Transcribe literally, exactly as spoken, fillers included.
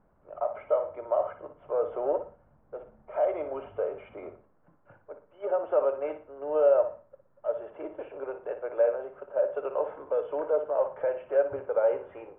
Abstand gemacht, und zwar so, dass keine Muster entstehen. Und die haben es aber nicht nur aus ästhetischen Gründen etwa gleichmäßig verteilt, sondern offenbar so, dass man auch kein Sternbild reinziehen